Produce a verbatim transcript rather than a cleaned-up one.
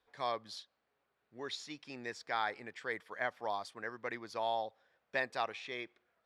Cubs were seeking this guy in a trade for Effross when everybody was all bent out of shape